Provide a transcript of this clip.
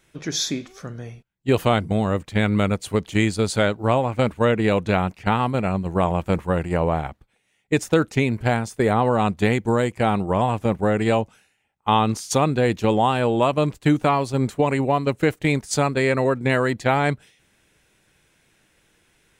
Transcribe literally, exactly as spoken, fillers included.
Intercede for me. You'll find more of ten minutes with Jesus at relevant radio dot com and on the Relevant Radio app. It's thirteen past the hour on Daybreak on Relevant Radio on Sunday, July eleventh, two thousand twenty-one, the fifteenth Sunday in Ordinary Time.